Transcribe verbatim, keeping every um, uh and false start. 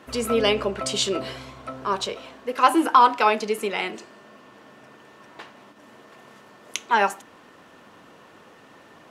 Disneyland competition. Archie, the cousins aren't going to Disneyland. I asked